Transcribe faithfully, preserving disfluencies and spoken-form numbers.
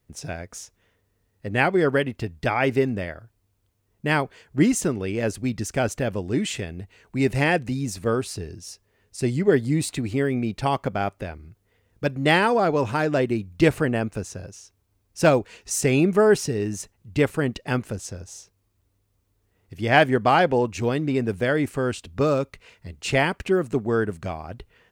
sex. And now we are ready to dive in there. Now, recently, as we discussed evolution, we have had these verses, so you are used to hearing me talk about them. But now I will highlight a different emphasis. So, same verses, different emphasis. If you have your Bible, join me in the very first book and chapter of the Word of God,